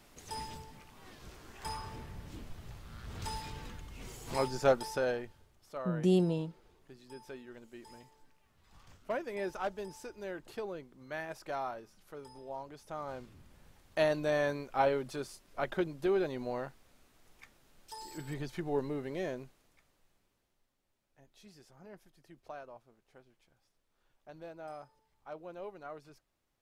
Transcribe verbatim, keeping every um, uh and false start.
I'll just have to say, sorry. Dime. Because you did say you were going to beat me. Funny thing is, I've been sitting there killing mass guys for the longest time. And then I would just, I couldn't do it anymore. Because people were moving in. And Jesus, one hundred fifty-two plat off of a treasure chest. And then uh, I went over and I was just